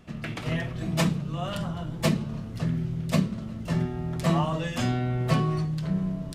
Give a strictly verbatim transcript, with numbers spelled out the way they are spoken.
Captain Blind, darling,